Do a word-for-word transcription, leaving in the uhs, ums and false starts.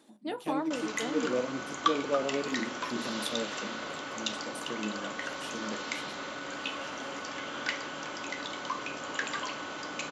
Yok var mıydı? Kızları da araları iyi. Bir tane savaşta. Asker yeri yapmış. Bir şeyler yapmış.